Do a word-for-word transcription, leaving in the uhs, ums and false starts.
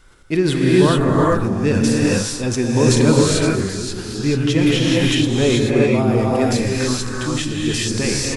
It is remarkable in this, as in most other cases, the objection which is made would lie against the constitution of this state,